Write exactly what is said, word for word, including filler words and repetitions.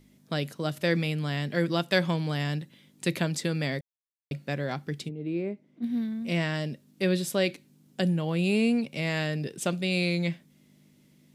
like left their mainland or left their homeland to come to America, like better opportunity. Mm-hmm. And it was just like annoying and something